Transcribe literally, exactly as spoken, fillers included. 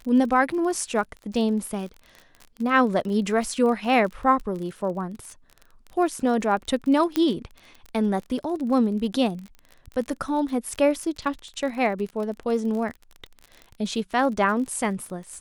When the bargain was struck, the dame said, "Now let me dress your hair properly for once." Poor Snowdrop took no heed, and let the old woman begin. But the comb had scarcely touched her hair before the poison worked, and she fell down senseless.